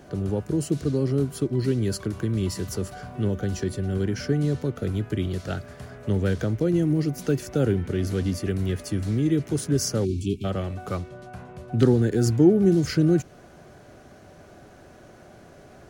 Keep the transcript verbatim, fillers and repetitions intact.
Этому вопросу продолжаются уже несколько месяцев, но окончательного решения пока не принято. Новая компания может стать вторым производителем нефти в мире после Saudi Aramco. Дроны эс бэ у минувшей ночью